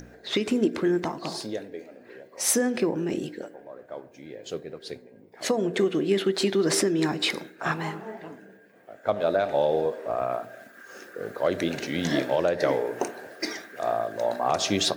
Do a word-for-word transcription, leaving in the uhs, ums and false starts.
谁听你仆人的禱告？施恩給我們每一個。奉救主耶穌基督的聖名而求，阿們。今日咧，我誒、呃、改變主意，我咧就誒、呃、羅馬書十